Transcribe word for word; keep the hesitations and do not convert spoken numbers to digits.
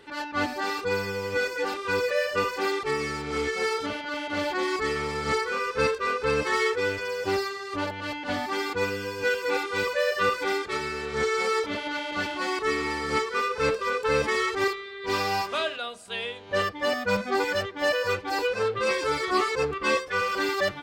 Relancer